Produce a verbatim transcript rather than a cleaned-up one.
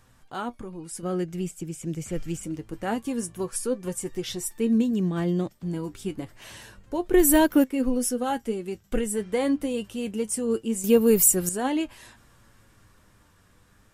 А проголосували двісті вісімдесят вісім депутатів з двохсот двадцяти шести мінімально необхідних. Попри заклики голосувати від президента, який для цього і з'явився в залі,